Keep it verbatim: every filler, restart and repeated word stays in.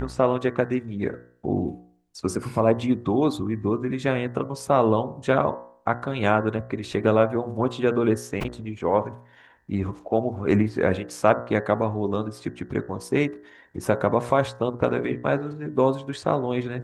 um salão de academia. Ou se você for falar de idoso, o idoso ele já entra no salão já acanhado, né? Porque ele chega lá e vê um monte de adolescente, de jovem, e como ele, a gente sabe que acaba rolando esse tipo de preconceito, isso acaba afastando cada vez mais os idosos dos salões, né?